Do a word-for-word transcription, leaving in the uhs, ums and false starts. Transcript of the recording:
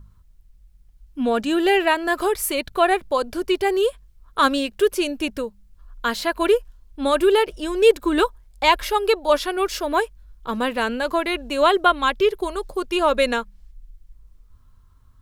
Modular রান্নাঘর set করার পদ্ধতিটা নিয়ে আমি একটু চিন্তিত। আশা করি মডুলার ইউনিটগুলো একসঙ্গে বসানোর সময় আমার রান্নাঘরের দেওয়াল বা মাটির কোনও ক্ষতি হবে না।